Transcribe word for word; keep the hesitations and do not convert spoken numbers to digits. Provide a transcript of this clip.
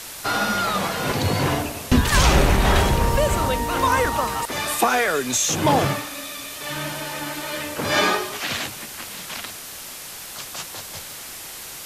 Fizzling fireball! Fire and smoke!